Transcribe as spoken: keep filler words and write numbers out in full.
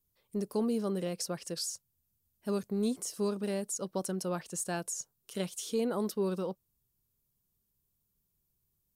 in de combi van de rijkswachters. Hij wordt niet voorbereid op wat hem te wachten staat, krijgt geen antwoorden op